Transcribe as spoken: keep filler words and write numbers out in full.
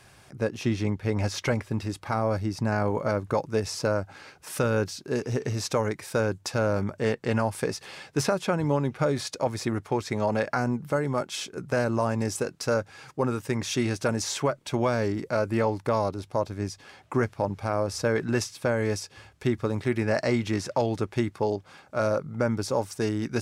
that Xi Jinping has strengthened his power. He's now uh, got this uh, third, uh, historic third term in office. The South China Morning Post obviously reporting on it, and very much their line is that uh, one of the things Xi has done is swept away uh, the old guard as part of his grip on power. So it lists various people, including their ages, older people, uh, members of the, the